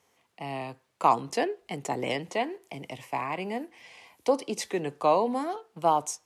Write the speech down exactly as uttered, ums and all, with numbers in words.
uh, kanten en talenten en ervaringen tot iets kunnen komen wat